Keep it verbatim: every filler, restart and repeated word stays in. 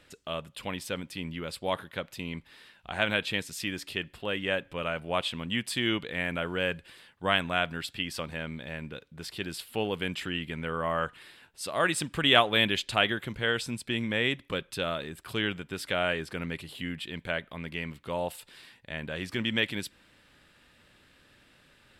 uh, the twenty seventeen U S Walker Cup team. I haven't had a chance to see this kid play yet, but I've watched him on YouTube, and I read Ryan Lavner's piece on him, and this kid is full of intrigue, and there are already some pretty outlandish Tiger comparisons being made, but uh, it's clear that this guy is going to make a huge impact on the game of golf, and uh, he's going to be making his